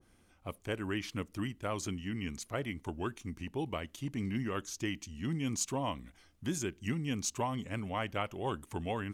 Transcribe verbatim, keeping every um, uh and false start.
A federation of three thousand unions fighting for working people by keeping New York State union strong. Visit union strong N Y dot org for more information.